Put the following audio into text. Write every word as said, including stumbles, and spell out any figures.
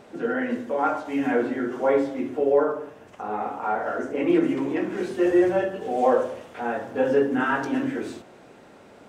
Is there any thoughts, being I was here twice before? Uh, are any of you interested in it, or uh, does it not interest you?